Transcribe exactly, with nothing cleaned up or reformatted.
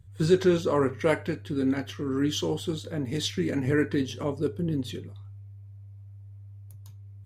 Visitors are attracted to the natural resources and history and heritage of the peninsula.